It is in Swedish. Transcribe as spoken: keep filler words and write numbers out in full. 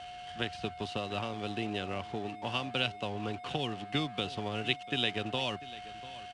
växte upp på Söder, han är väl din generation. Och han berättade om en korvgubbe som var en riktig legendar